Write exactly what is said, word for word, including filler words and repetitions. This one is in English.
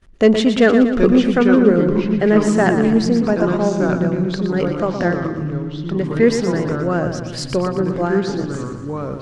Then she gently put me from the room, and I sat musing by the hall window till night fell dark, and a fearsome night it was, of storm and blackness.